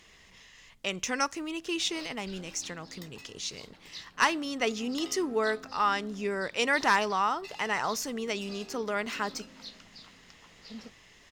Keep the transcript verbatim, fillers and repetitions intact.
internal communication and I mean external communication. I mean that you need to work on your inner dialogue, and I also mean that you need to learn how to